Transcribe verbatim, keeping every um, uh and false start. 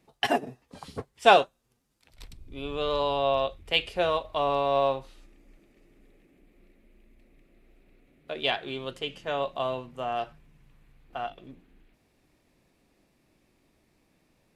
So, we will take care of... Uh, yeah, we will take care of the... Uh,